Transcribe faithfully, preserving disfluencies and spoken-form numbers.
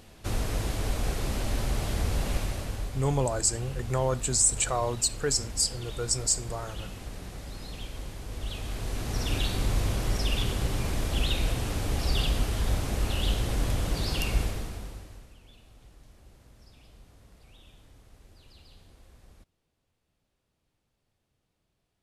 Normalizing acknowledges the child's presence in the business environment.